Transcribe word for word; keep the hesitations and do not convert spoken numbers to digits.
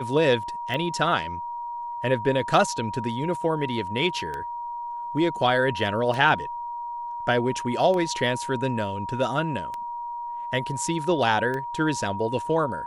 have lived any time and have been accustomed to the uniformity of nature, we acquire a general habit, by which we always transfer the known to the unknown, and conceive the latter to resemble the former.